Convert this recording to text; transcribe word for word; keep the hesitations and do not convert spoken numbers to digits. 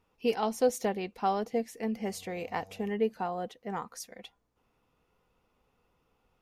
He also studied politics and history at Trinity College in Oxford.